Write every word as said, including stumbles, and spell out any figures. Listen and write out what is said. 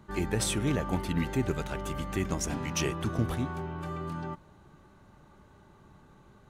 et d'assurer la continuité de votre activité dans un budget tout compris.